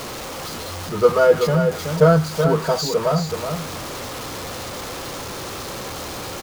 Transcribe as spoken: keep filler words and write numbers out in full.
The merchant turned to a customer